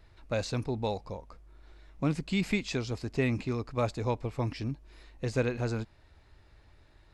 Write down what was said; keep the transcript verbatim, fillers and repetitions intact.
by a simple ball cock. One of the key features of the ten kilo capacity hopper function is that it has a